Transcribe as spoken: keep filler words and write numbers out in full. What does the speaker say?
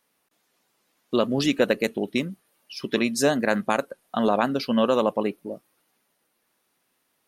La música d'aquest últim s'utilitza en gran part en la banda sonora de la pel·lícula.